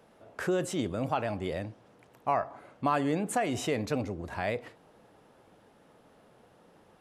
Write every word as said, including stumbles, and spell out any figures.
科技文化亮点。二，马云再现政治舞台。